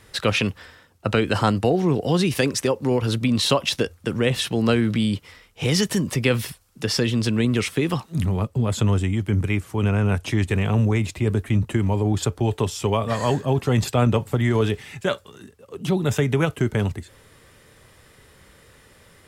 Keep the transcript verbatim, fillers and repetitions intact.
discussion about the handball rule. Ozzy thinks the uproar has been such that, that refs will now be hesitant to give decisions in Rangers' favour. Well, listen, Ozzy, you've been brave phoning in on a Tuesday night. I'm wedged here between two Motherwell supporters, so I, I'll, I'll try and stand up for you, Ozzy. Joking aside, there were two penalties.